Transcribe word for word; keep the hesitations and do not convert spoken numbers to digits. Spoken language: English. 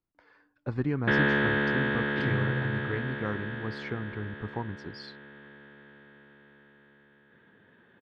A video message from Tim Buck-Taylor and the Grammy Garden was shown during the performances.